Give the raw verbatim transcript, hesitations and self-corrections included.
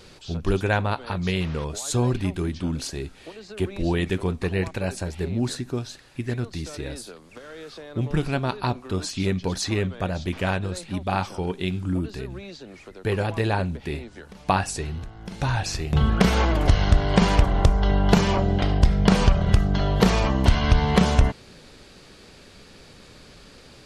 Un programa ameno, sórdido y dulce, que puede contener trazas de músicos y de noticias. Un programa apto cien por ciento para veganos y bajo en gluten. Pero adelante, pasen, pasen.